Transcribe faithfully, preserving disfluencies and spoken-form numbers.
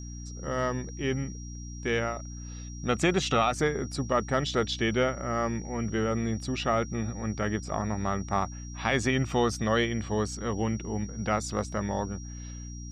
ähm, in der Mercedesstraße zu Bad Cannstatt-Stede ähm, und wir werden ihn zuschalten und da gibt es auch nochmal ein paar heiße Infos, neue Infos rund um das, was da morgen